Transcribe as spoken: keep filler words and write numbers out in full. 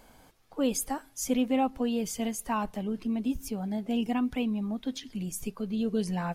Questa si rivelò poi essere stata l'ultima edizione del Gran Premio Motociclistico di Jugoslavia.